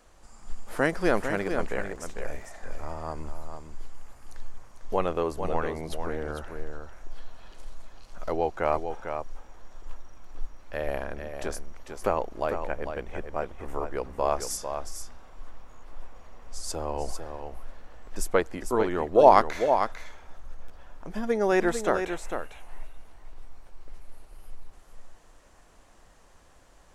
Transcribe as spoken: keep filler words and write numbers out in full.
Frankly, I'm Frankly, trying to get my bearings today. Um, um, one of those one mornings, of those mornings where, where I woke up, I woke up and, and just, just felt like felt I had like been hit by the proverbial bus. bus. So, so, despite the despite earlier, the walk, earlier walk, I'm having a later having start. A later start.